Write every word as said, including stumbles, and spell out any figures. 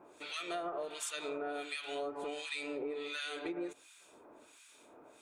وما أرسلنا من رسول إلا بلسان